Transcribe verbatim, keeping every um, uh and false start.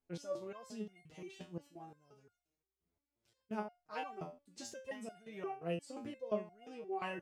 ourselves, but we also need to be patient with one another. Now, I don't know. It just depends on who you are, right? Some people are really wired